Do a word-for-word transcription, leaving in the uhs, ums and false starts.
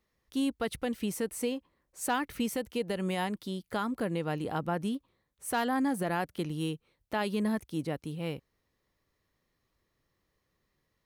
کی پچپن فیصد سے ساٹھ فیصد کے درمیان کی کام کرنے والی آبادی سالانہ زراعت کے لیے تعینات کی جاتی ہے۔